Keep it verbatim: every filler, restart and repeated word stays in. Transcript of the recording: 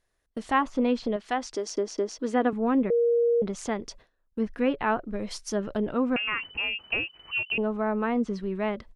The fascination of Festus was that of wonder and dissent, with great outbursts of an over over our minds as we read.